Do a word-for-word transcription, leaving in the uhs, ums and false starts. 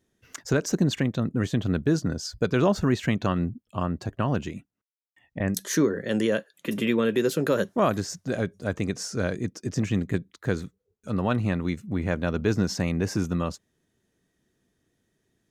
So that's the constraint on the restraint on the business, but there's also restraint on on technology. And sure. And the uh, did you want to do this one? Go ahead. Well, just I, I think it's uh, it's it's interesting because on the one hand we we have now the business saying this is the most